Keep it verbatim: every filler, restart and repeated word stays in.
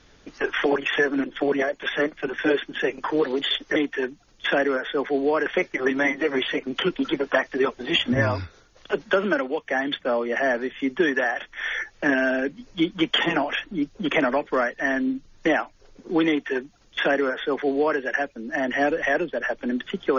it's at forty-seven and forty-eight percent for the first and second quarter. We just need to say to ourselves, well, what effectively means every second kick you give it back to the opposition. Now, mm. it doesn't matter what game style you have. If you do that, uh, you, you cannot you, you cannot operate. And now we need to say to ourselves, well, why does that happen, and how do, how does that happen in particular?